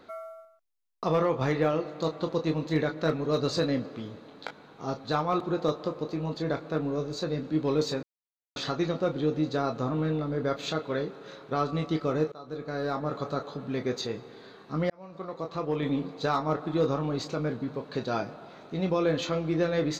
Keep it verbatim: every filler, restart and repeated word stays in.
আবারও ভাইরাল তথ্য প্রতিমন্ত্রী ডাক্তার মুরাদ হোসেন এমপি। আর জামালপুরে তথ্য প্রতিমন্ত্রী ডাক্তার মুরাদ হোসেন এমপি বলেছেন, স্বাধীনতা বিরোধী যা ধর্মের নামে ব্যবসা করে রাজনীতি করে তাদের গায়ে আমার কথা খুব লেগেছে। আমি এমন কোনো কথা বলিনি যা আমার প্রিয় ধর্ম ইসলামের বিপক্ষে যায়। তিনি বলেন, সংবিধানে